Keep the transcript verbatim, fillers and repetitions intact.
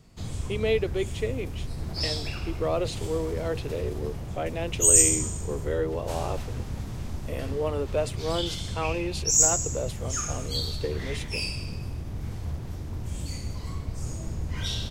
He made a big change, and he brought us to where we are today. We're financially, we're very well off, and, and one of the best run counties, if not the best run county in the state of Michigan.